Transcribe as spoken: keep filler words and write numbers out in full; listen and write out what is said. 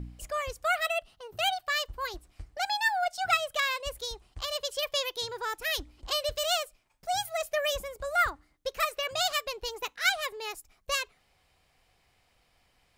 Score is four hundred thirty-five points. Let me know what you guys got on this game and if it's your favorite game of all time. And if it is, please list the reasons below, because there may have been things that I have missed that